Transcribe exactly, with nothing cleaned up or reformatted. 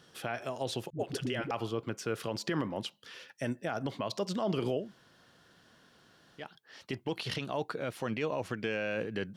Alsof Omtzigt die aan tafel zat met uh, Frans Timmermans. En ja, nogmaals, dat is een andere rol. Ja, dit blokje ging ook uh, voor een deel over de, de